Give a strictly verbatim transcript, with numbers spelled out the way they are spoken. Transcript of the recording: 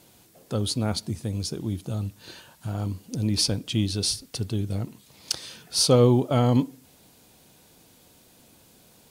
those nasty things that we've done. Um, and he sent Jesus to do that. So um,